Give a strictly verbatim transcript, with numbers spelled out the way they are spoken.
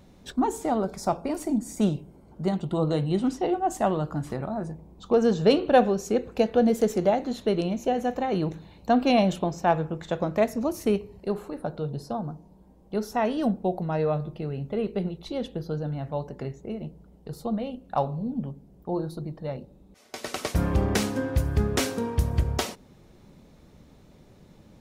Acho que uma célula que só pensa em si dentro do organismo seria uma célula cancerosa. As coisas vêm para você porque a tua necessidade de experiência as atraiu. Então quem é responsável pelo que te acontece? Você. Eu fui fator de soma? Eu saí um pouco maior do que eu entrei, permiti as pessoas à minha volta crescerem? Eu somei ao mundo ou eu subtraí?